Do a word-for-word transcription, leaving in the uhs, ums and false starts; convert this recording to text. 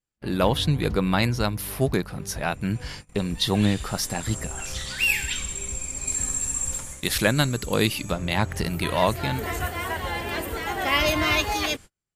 lauschen wir gemeinsam Vogelkonzerten im Dschungel Costa Ricas. Wir schlendern mit euch über Märkte in Georgien